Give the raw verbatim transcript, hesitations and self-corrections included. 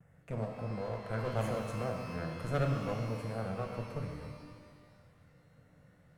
이렇게 먹고 뭐 별거 다 먹었지만 네. 그 사람이 먹은 것 중에 하나가 도토리예요.